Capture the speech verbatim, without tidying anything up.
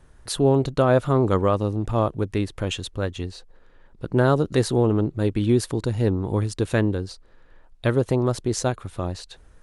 sworn to die of hunger rather than part with these precious pledges. But now that this ornament may be useful to him or his defenders, everything must be sacrificed.